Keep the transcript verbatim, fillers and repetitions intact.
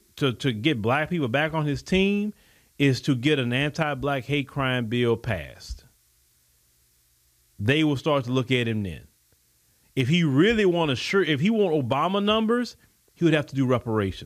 to, to get black people back on his team is to get an anti-black hate crime bill passed. They will start to look at him then. If he really want to sure, if he want Obama numbers, he would have to do reparations.